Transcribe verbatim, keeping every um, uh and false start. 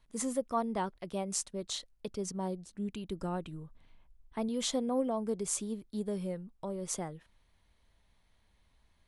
This is the conduct against which it is my duty to guard you, and you shall no longer deceive either him or yourself.